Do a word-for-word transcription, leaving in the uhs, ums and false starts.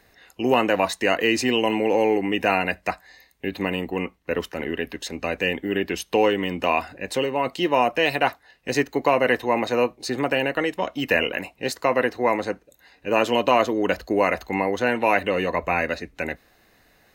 luontevasti ja ei silloin mulla ollut mitään, että nyt mä niin kuin perustan yrityksen tai tein yritystoimintaa. Et se oli vaan kivaa tehdä ja sitten kun kaverit huomasivat, että siis mä tein eka niitä vaan itselleni. Ja sitten kaverit huomasivat, että ai, sulla on taas uudet kuoret, kun mä usein vaihdoin joka päivä sitten ne